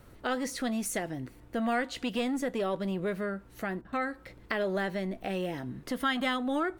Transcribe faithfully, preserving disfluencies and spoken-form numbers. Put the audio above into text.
August twenty-seventh. The march begins at the Albany Riverfront Park at eleven a.m. To find out more,